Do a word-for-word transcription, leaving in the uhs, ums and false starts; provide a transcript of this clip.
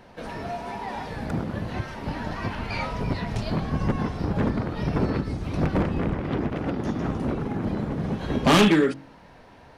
Find your